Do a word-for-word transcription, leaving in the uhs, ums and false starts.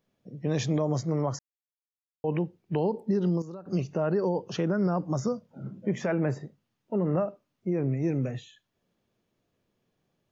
Güneşin doğmasından maksat doğup, doğup bir mızrak miktarı o şeyden ne yapması? Yükselmesi. Bunun da yirmi yirmi beş